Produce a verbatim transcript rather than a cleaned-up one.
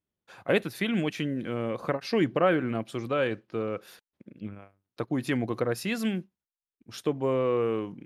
А этот фильм очень, э, хорошо и правильно обсуждает, э, м, такую тему, как расизм, чтобы